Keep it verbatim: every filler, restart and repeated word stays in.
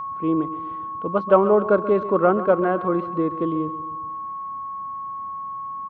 Free में। तो बस डाउनलोड करके इसको रन करना है थोड़ी सी देर के लिए।